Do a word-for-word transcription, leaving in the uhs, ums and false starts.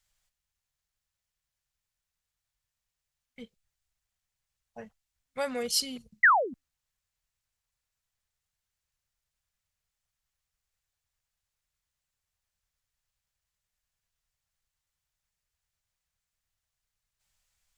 Oui, ouais. Ouais, moi ici.